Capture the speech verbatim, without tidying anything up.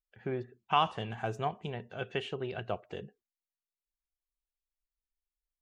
whose pattern has not been officially adopted.